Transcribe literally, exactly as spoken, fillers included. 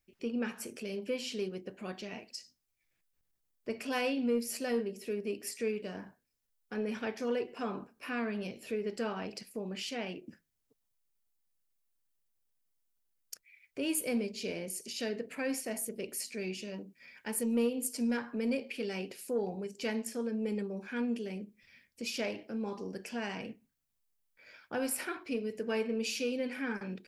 thematically and visually with the project. The clay moves slowly through the extruder and the hydraulic pump powering it through the die to form a shape. These images show the process of extrusion as a means to ma manipulate form with gentle and minimal handling to shape and model the clay. I was happy with the way the machine and hand